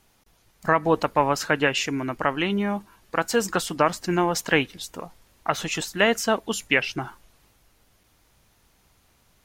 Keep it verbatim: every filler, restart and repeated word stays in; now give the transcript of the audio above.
Работа по восходящему направлению — процесс государственного строительства — осуществляется успешно.